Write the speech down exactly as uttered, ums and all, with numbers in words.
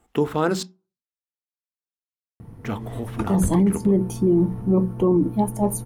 तूफान ist. Das einzelne Tier wirkt dumm, erst als